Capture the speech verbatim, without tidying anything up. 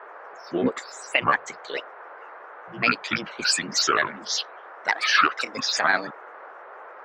thought phonetically, making hissing sounds that shook in the silence.